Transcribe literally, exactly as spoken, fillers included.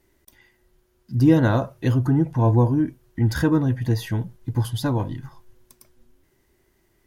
Diana est reconnue pour avoir eu une très bonne réputation et pour son savoir-vivre.